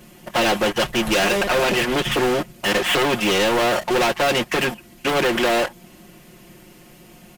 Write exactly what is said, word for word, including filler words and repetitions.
طلب زەقی دیارە ئەوانیش مصر و سعودیەوە وڵاتانی تر جۆرێک لە